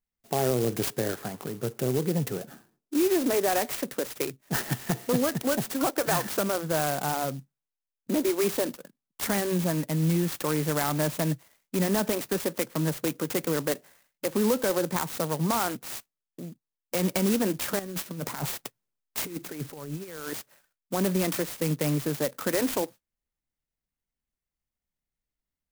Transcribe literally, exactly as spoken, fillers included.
spiral of despair, frankly, but uh, we'll get into it. You just made that extra twisty. Well, let, let's talk about some of the uh, maybe recent trends and, and news stories around this. And, you know, nothing specific from this week particular, but if we look over the past several months and, and even trends from the past two, three, four years, one of the interesting things is that credential